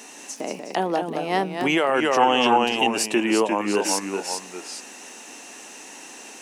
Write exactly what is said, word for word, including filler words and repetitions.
At eleven a.m. We are joined in the studio on this